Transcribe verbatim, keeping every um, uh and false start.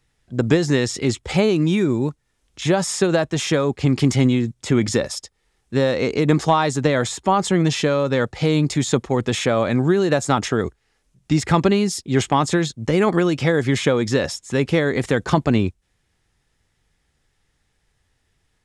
the business is paying you just so that the show can continue to exist. The, it implies that they are sponsoring the show, they are paying to support the show, and really that's not true. These companies, your sponsors, they don't really care if your show exists. They care if their company